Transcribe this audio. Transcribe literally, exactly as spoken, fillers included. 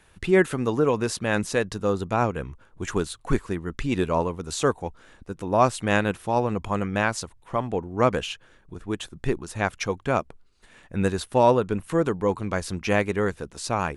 peered from the little this man said to those about him, which was quickly repeated all over the circle, that the lost man had fallen upon a mass of crumbled rubbish with which the pit was half choked up, and that his fall had been further broken by some jagged earth at the side.